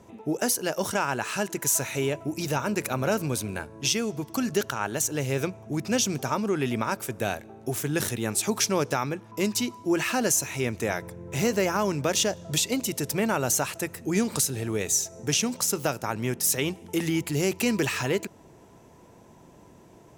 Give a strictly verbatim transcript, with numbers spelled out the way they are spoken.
وأسئلة أخرى على حالتك الصحية وإذا عندك أمراض مزمنة. جاوب بكل دقة على الأسئلة هذم وتنجم تعمروا للي معاك في الدار، وفي الآخر ينصحوك شنو تعمل أنت والحالة الصحية متاعك. هذا يعاون برشا باش أنت تتمين على صحتك وينقص الهلواس، باش ينقص الضغط على مية وتسعين اللي يتلهى كان بالحالات